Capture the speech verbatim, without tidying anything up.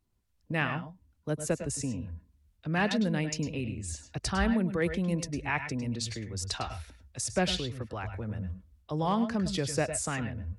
Now, let's set the scene. Imagine the nineteen eighties, a time when breaking into the acting industry was tough, especially for Black women. Along comes Josette Simon,